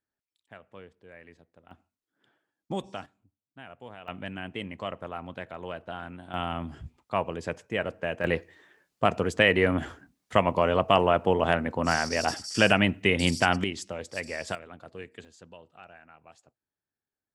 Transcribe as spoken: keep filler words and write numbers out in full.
Helppo yhtyä, ei lisättävää. Mutta näillä puheilla mennään Tinni Korpelaan, mutta eka luetaan ähm, kaupalliset tiedotteet, eli Parturi Stadium promokoodilla pallo ja pullo helmikuun ajan vielä Fledaminttiin hintaan viisitoista E G Savilan katu ykkösessä Bolt Areenaan vasta